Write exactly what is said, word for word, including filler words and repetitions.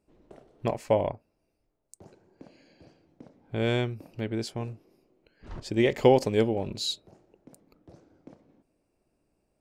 Not far. Um, maybe this one. So they get caught on the other ones.